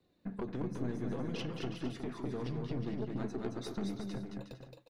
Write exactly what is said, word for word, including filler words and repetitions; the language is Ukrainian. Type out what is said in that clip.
Один з найвідоміших французьких художників дев'ятнадцятого століття.